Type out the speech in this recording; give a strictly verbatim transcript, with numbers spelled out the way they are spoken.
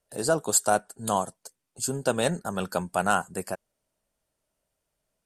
És al costat nord, juntament amb el campanar de Cadireta.